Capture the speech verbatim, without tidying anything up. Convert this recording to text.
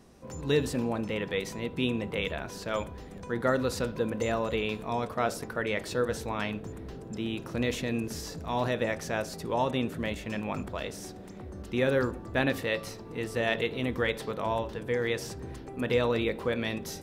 lives in one database, and it being the data. So regardless of the modality, all across the cardiac service line, the clinicians all have access to all the information in one place. The other benefit is that it integrates with all of the various modality equipment